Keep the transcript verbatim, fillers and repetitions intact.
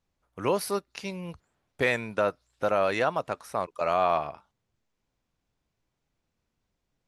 ロス近辺だったら山たくさんあるから、